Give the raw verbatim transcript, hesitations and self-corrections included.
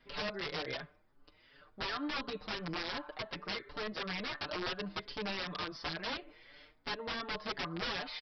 Calgary area. Wham will be playing Wrath at the Great Plains Arena at eleven fifteen a m on Saturday. Then Wham will take on Rush